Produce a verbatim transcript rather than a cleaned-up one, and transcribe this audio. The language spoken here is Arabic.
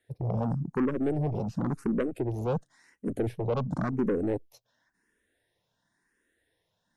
كل واحد منهم يعني شغلك في البنك بالذات انت مش مجرد بتعدي بيانات،